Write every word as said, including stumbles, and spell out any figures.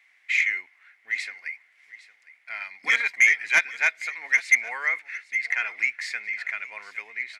shoe recently. Recently. Um, what does this mean? Is that is that something we're going to see more of? These kind of leaks and these kind of vulnerabilities?